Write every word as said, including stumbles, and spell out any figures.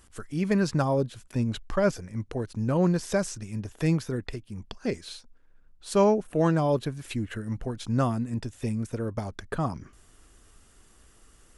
For even as knowledge of things present imports no necessity into things that are taking place, so foreknowledge of the future imports none into things that are about to come.